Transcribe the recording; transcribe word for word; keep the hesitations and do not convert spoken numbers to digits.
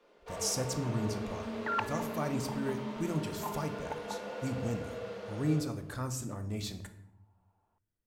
that sets Marines apart. With our fighting spirit, we don't just fight battles, we win them. Marines are the constant our nation